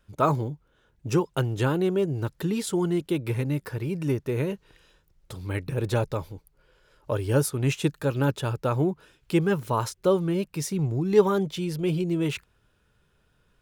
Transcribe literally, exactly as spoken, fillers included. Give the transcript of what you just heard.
जानता हूँ जो अनजाने में नकली सोने के गहने खरीद लेते हैं तो मैं डर जाता हूँ और यह सुनिश्चित करना चाहता हूँ कि मैं वास्तव में किसी मूल्यवान चीज़ में ही निवेश